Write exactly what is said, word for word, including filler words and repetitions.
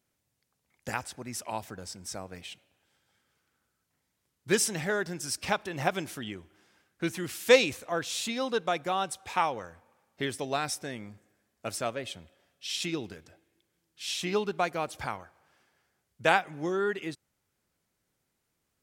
That's what he's offered us in salvation. This inheritance is kept in heaven for you, who through faith are shielded by God's power. Here's the last thing of salvation. Shielded. Shielded by God's power. That word is